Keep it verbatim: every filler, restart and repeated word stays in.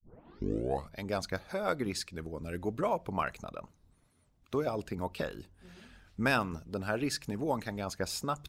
och en ganska hög risknivå när det går bra på marknaden, då är allting okej. Okay. Men den här risknivån kan ganska snabbt